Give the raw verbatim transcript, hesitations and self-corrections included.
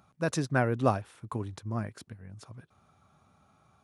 That is married life, according to my experience of it.